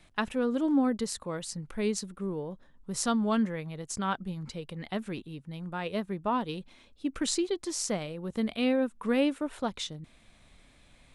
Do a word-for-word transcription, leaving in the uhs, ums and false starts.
After a little more discourse in praise of gruel, with some wondering at its not being taken every evening by everybody, he proceeded to say, with an air of grave reflection,